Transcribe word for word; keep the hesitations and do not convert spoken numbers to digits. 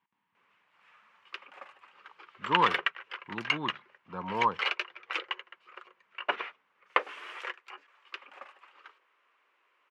Джой, не будь, домой.